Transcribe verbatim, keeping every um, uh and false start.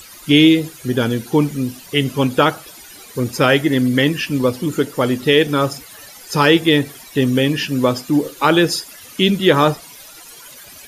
Geh mit deinem Kunden in Kontakt und zeige dem Menschen, was du für Qualitäten hast. Zeige dem Menschen, was du alles in dir hast,